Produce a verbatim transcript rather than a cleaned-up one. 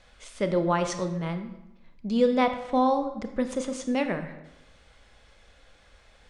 said the wise old man. "Do you let fall the princess's mirror?"